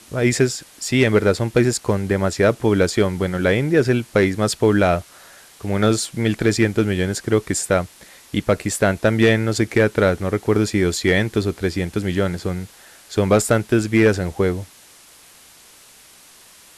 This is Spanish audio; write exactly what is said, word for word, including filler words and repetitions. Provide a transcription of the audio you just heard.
Países, sí, en verdad son países con demasiada población. Bueno, la India es el país más poblado, como unos mil trescientos millones creo que está. Y Pakistán también no se queda atrás, no recuerdo si doscientos o trescientos millones, son, son bastantes vidas en juego.